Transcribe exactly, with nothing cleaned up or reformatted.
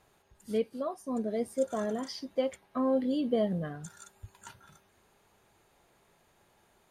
Les plans sont dressés par l'architecte Henri Bernard.